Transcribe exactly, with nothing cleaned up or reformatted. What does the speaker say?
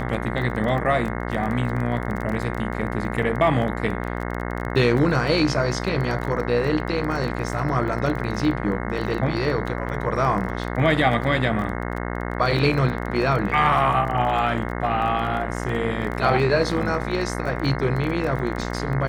platica que te voy a ahorrar y ya mismo a comprar ese ticket. Si querés, vamos, ok. De una, ey, ¿sabes qué? Me acordé del tema del que estábamos hablando al principio, del del ¿Cómo? video que no recordábamos. ¿Cómo se llama? ¿Cómo se llama? Baile inolvidable. Ay, parce. La vida es una fiesta y tú en mi vida fuiste un baile